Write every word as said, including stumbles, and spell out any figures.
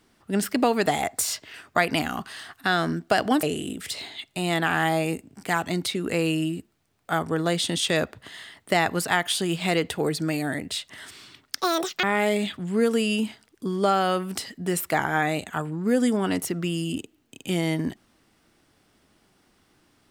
We're going to skip over that right now. Um, but once I saved and I got into a, a relationship that was actually headed towards marriage, and I really loved this guy. I really wanted to be in